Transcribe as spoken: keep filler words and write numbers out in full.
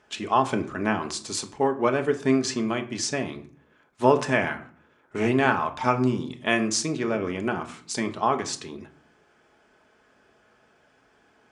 she often pronounced to support whatever things he might be saying. Voltaire, Raynal, Parny, and singularly enough, Saint Augustine.